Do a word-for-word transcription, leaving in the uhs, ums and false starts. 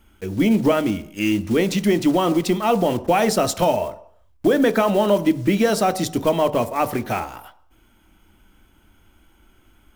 win Grammy in twenty twenty-one with him album Twice as Tall, wey make him one of the biggest artists to come out of Africa.